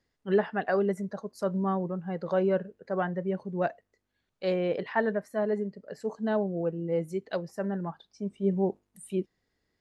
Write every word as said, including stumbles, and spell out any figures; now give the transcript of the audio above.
اللحمة الأول لازم تاخد صدمة ولونها يتغير، طبعا ده بياخد وقت. آه، الحلة نفسها لازم تبقى سخنة، والزيت أو السمنة اللي محطوطين فيه في